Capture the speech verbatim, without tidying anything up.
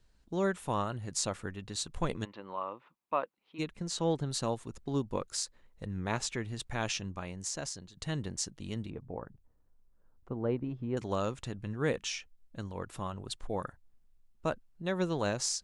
Lord Fawn had suffered a disappointment in love, but he had consoled himself with blue books and mastered his passion by incessant attendance at the India board. The lady he had loved had been rich, and Lord Fawn was poor. But nevertheless,